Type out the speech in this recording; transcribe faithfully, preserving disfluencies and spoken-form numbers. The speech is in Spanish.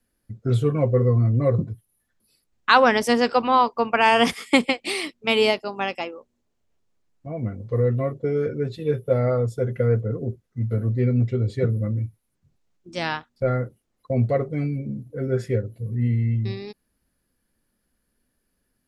El sur no, perdón, el norte. Ah, bueno, eso es como comprar Mérida con Maracaibo. Más o menos, pero el norte de, de Chile está cerca de Perú y Perú tiene mucho desierto también. Ya. O sea, comparten el desierto y, Mm,